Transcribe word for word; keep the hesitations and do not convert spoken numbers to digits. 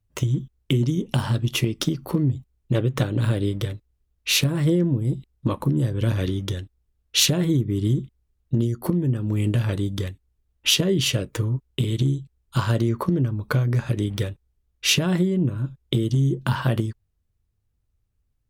T eri aha bicweka ikumi na bitaano ahari igana. Shaaha emwe makumi abiri ahari igana. Shaaha ibiri ni ikumi na mwenda ahari igana. Shaaha ishatu eri ahari ikumi na mukaaga ahari igana. Shaaha ina eri ahari